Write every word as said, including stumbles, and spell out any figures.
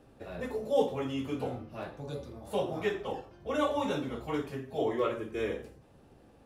でここを取りに行くと、ポケットのそうポケット。俺は大分の時はこれ結構言われてて、